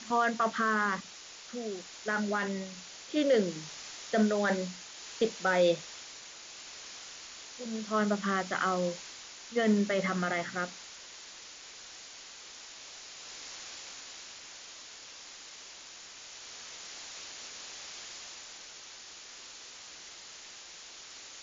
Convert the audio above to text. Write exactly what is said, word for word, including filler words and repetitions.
พรประภาถูกรางวัลที่หนึ่งจำนวนสิบใบคุณพรประภาจะเอาเงินไปทำอะไรครับ